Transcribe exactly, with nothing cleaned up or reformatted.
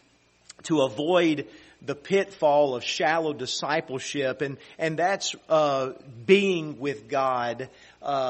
to avoid the pitfall of shallow discipleship, and and that's uh, being with God. Uh,